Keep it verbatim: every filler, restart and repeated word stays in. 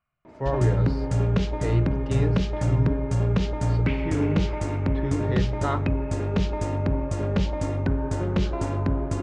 Furious, he begins to succumb to his dark